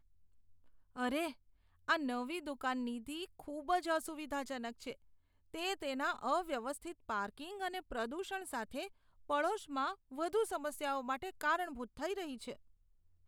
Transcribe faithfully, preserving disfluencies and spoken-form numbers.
અરે! આ નવી દુકાન નીતિ ખૂબ જ અસુવિધાજનક છે. તે તેના અવ્યવસ્થિત પાર્કિંગ અને પ્રદૂષણ સાથે પડોશમાં વધુ સમસ્યાઓ માટે કારણભૂત થઈ રહી છે.